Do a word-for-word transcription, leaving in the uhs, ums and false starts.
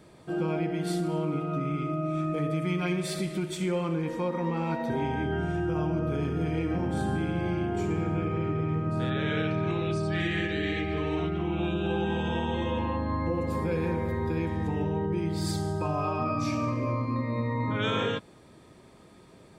Dalibus moniti e divina istituzione formati, laudemus dicere. Et cum spiritu tuo. Od verte vobis pacem.